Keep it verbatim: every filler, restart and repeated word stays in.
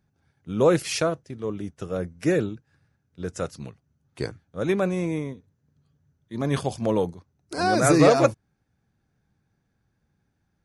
לא אפשרתי לו להתרגל לצד שמאל. כן. אבל אם אני, אם אני חוכמולוג, אה, זה יעב.